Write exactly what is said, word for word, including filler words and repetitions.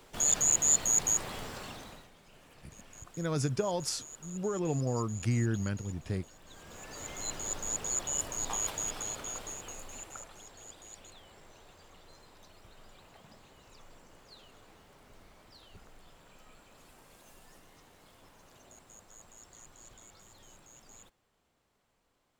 You know, as adults, we're a little more geared mentally to take